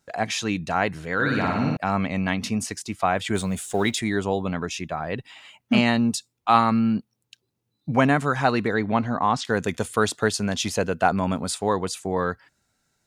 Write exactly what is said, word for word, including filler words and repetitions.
actually died very young um, in nineteen sixty-five. She was only forty-two years old whenever she died. Mm-hmm. And um, whenever Halle Berry won her Oscar, like the first person that she said that that moment was for was for